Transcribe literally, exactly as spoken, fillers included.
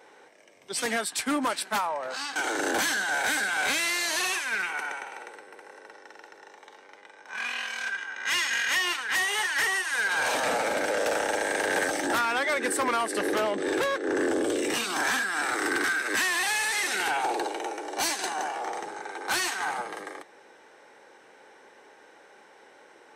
This thing has too much power. Alright, I gotta get someone else to film.